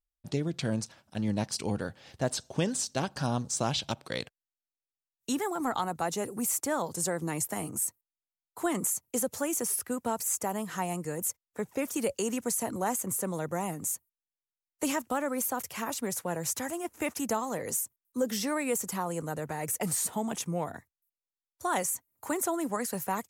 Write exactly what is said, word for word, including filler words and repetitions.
day returns on your next order. That's quince.com slash upgrade. Even when we're on a budget, we still deserve nice things. Quince is a place to scoop up stunning high-end goods for fifty to eighty percent less than similar brands. They have buttery soft cashmere sweaters starting at fifty dollars, luxurious Italian leather bags, and so much more. Plus, Quince only works with factories